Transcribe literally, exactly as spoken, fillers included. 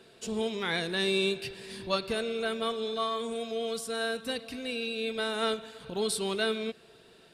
هم عليك وكلم الله موسى تكليما رسلا